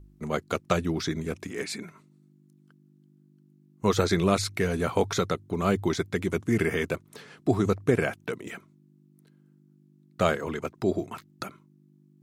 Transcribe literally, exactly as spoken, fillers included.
vaikka tajusin ja tiesin. Osasin laskea ja hoksata, kun aikuiset tekivät virheitä, puhuivat perättömiä. Tai olivat puhumatta.